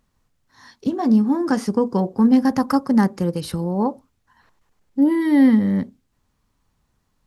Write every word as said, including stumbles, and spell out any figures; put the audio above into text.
今日本がすごくお米が高くなってるでしょ？うん。